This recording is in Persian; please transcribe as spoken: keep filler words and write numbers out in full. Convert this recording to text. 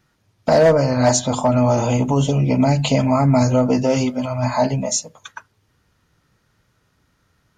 برابر رسم خانوادههای بزرگ مکه، محمد را به دایی به نام حلیمه سپرد.